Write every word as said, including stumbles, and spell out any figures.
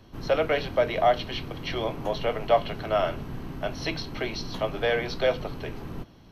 celebrated by the Archbishop of Tuam, Most Reverend Doctor Conan, and six priests from the various Gaeltachtaí.